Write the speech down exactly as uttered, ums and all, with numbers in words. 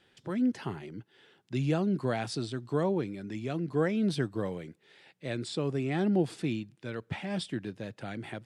Springtime, the young grasses are growing and the young grains are growing. And so the animal feed that are pastured at that time have